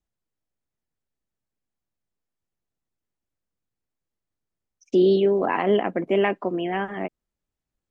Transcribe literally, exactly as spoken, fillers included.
Sí, igual, aparte la comida